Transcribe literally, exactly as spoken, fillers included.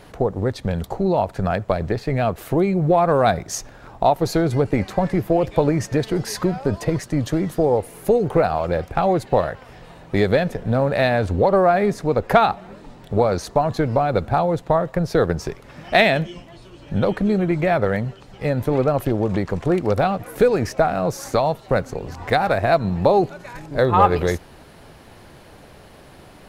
Port Richmond cool off tonight by dishing out free water ice. Officers with the twenty-fourth Police District scooped the tasty treat for a full crowd at Powers Park. The event, known as Water Ice with a Cop, was sponsored by the Powers Park Conservancy. And no community gathering in Philadelphia would be complete without Philly-style soft pretzels. Gotta have them both. Everybody great.